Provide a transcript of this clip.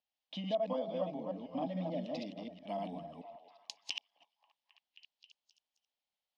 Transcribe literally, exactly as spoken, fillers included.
Kinda poi rabolo, ma ne mi niente rabolo.